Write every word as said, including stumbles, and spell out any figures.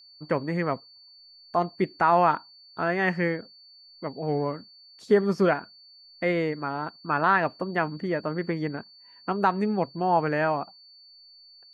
จบนี่คือแบบตอนปิดเตาอ่ะเอาง่ายๆคือแบบโอ้โหเค็มสุดๆอ่ะเอ้หมาหมาล่ากับต้มยำพี่อะตอนพี่ไปกินอ่ะน้ำดำนี่หมดหม้อไปแล้วอ่ะ